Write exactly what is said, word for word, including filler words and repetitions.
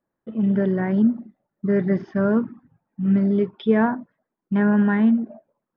In the line, the reserve militia, never mind.